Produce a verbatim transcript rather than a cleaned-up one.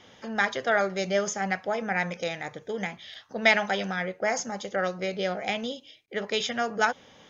math tutorial video. Sana po ay marami kayong natutunan. Kung meron kayong mga request, math tutorial video, or any educational blog,